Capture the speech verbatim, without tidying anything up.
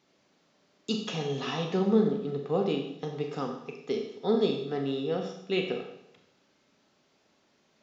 It can lie dormant in the body and become active only many years later.